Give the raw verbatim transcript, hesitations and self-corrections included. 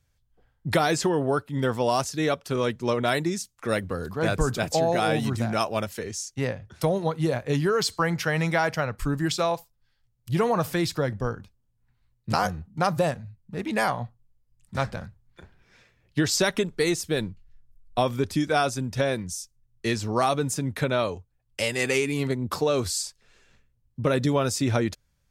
Guys who are working their velocity up to like low nineties, Greg Bird. Greg that's, Bird's that's your guy you do that. not want to face. Yeah. Don't want, yeah. If you're a spring training guy trying to prove yourself, you don't want to face Greg Bird. Not, mm. not then. Maybe now. Not then. Your second baseman of the two thousand tens is Robinson Cano, and it ain't even close. But I do want to see how you... T-